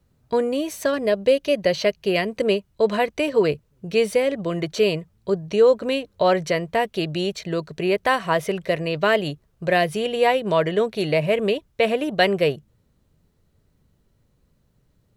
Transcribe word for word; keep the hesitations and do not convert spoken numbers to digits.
उन्नीस सौ नब्बे के दशक के अंत में उभरते हुए, गिज़ेल बुंडचेन उद्योग में और जनता के बीच लोकप्रियता हासिल करने वाली ब्राज़ीलियाई मॉडलों की लहर में पहली बन गई।